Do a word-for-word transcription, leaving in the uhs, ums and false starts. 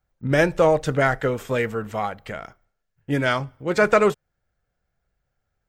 menthol tobacco flavored vodka, you know, which I thought it was